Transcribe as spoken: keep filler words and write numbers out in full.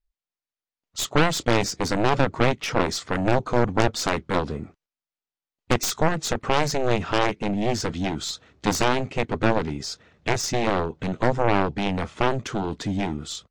Squarespace is another great choice for no-code website building. It scored surprisingly high in ease of use, design capabilities, S E O, and overall being a fun tool to use.